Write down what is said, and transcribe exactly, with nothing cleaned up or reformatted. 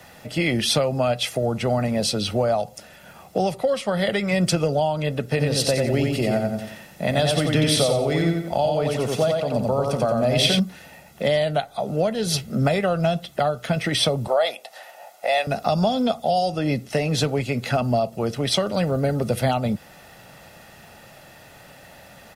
Thank you so much for joining us as well. Well, of course, we're heading into the long Independence Day weekend, and as we do so, we always reflect on the birth of our nation and what has made our our country so great. And among all the things that we can come up with, we certainly remember the founding